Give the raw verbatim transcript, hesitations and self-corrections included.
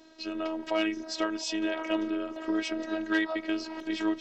And I'm finally starting to see that come to fruition. It's been great because these roads